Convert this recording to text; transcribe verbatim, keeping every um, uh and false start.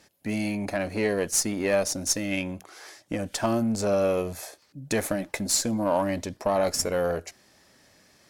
being kind of here at C E S and seeing, you know, tons of different consumer-oriented products that are